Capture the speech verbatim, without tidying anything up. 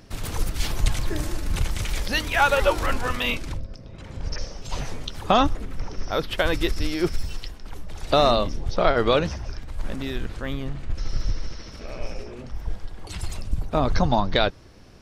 Zenyatta, don't run from me! Huh? I was trying to get to you. Oh, sorry, buddy. I needed a friend. Oh, come on, God.